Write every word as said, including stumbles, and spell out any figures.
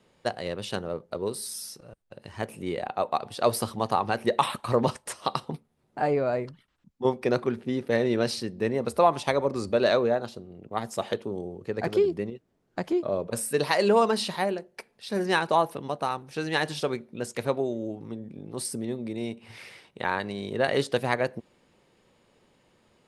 لا يا باشا، انا ببقى بص، هات لي أو... مش اوسخ مطعم، هات لي احقر مطعم ايوه ايوه. ممكن اكل فيه، فاهم؟ يمشي الدنيا، بس طبعا مش حاجه برضو زباله قوي يعني، عشان واحد صحته كده كده اكيد بالدنيا. اكيد. اه بس الحق اللي هو مشي حالك، مش لازم يعني تقعد في المطعم، مش لازم يعني تشرب النسكافيه ابو من نص مليون جنيه يعني. لا قشطه، في حاجات